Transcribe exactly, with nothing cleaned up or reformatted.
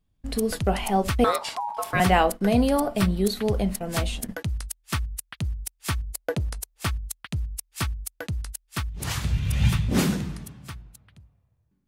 Tools Pro help page, find out manual and useful information.